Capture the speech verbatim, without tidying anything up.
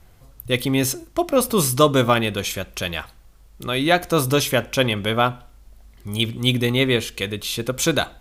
jakim jest po prostu zdobywanie doświadczenia. No i jak to z doświadczeniem bywa, nigdy nie wiesz, kiedy ci się to przyda.